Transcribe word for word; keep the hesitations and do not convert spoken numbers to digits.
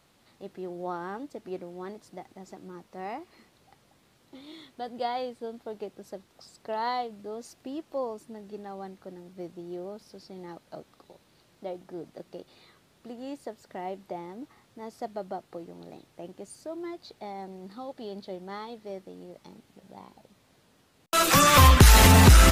if you want. If you don't want, it's that doesn't matter. But guys, don't forget to subscribe those peoples na ginawan ko ng video. So, sinout out ko. They're good, okay? Please subscribe them. Nasa baba po yung link. Thank you so much and hope you enjoy my video and bye.